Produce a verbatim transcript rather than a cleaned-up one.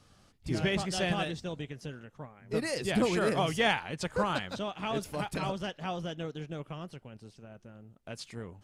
He's no, basically that saying that still be considered a crime. It is. Yeah, no, sure. It is. Oh yeah, it's a crime. So how is how, how is that? How is that? No, there's no consequences to that then. That's true.